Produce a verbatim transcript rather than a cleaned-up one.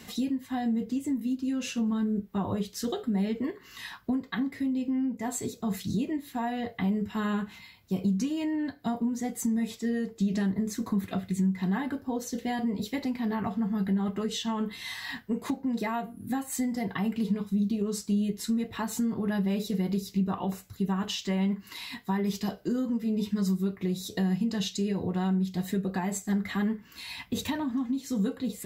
Auf jeden Fall mit diesem Video schon mal bei euch zurückmelden und ankündigen, dass ich auf jeden Fall ein paar ja, Ideen äh, umsetzen möchte, die dann in Zukunft auf diesem Kanal gepostet werden. Ich werde den Kanal auch nochmal genau durchschauen und gucken, ja, was sind denn eigentlich noch Videos, die zu mir passen oder welche werde ich lieber auf privat stellen, weil ich da irgendwie nicht mehr so wirklich äh, hinterstehe oder mich dafür begeistern kann. Ich kann auch noch nicht so wirklich sagen,